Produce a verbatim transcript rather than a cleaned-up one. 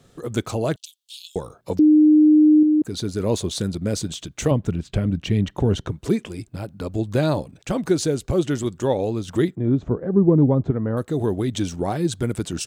of the collective power of says it also sends a message to Trump that it's time to change course completely, not double down. Trumka says Posner's withdrawal is great news for everyone who wants an America where wages rise, benefits are